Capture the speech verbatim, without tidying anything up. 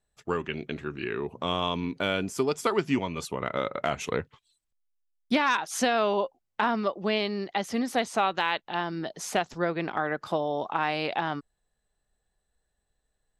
Rogan interview. Um, and so let's start with you on this one, uh, Ashley. Yeah. So um, when as soon as I saw that um, Seth Rogen article, I um,